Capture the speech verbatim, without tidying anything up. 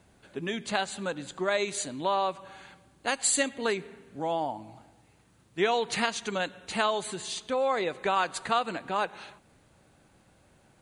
The New Testament is grace and love. That's simply wrong. The Old Testament tells the story of God's covenant. God